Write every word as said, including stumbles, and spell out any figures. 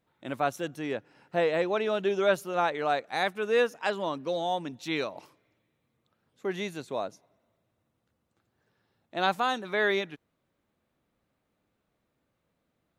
And if I said to you, hey, hey, what do you want to do the rest of the night? You're like, after this, I just want to go home and chill. That's where Jesus was. And I find it very interesting.